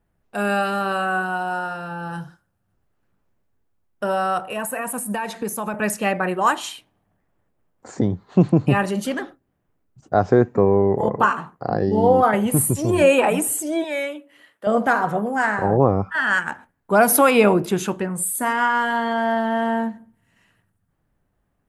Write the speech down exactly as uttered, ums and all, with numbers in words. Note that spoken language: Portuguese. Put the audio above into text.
Ah, ah, essa, essa cidade que o pessoal vai pra esquiar é Bariloche? Sim, É Argentina? acertou. Opa! Aí, Boa, aí sim, hein? Aí sim, hein? Então tá, vamos lá. vamos lá. Ah, agora sou eu. Deixa eu pensar.